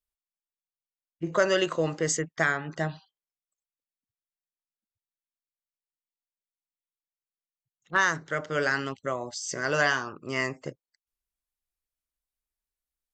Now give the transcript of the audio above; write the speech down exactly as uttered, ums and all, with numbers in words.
Di quando li compie settanta? Ah, proprio l'anno prossimo. Allora, niente.